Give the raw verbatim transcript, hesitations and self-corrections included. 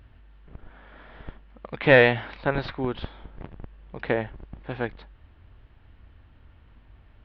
Okay, dann ist gut. Okay, perfekt.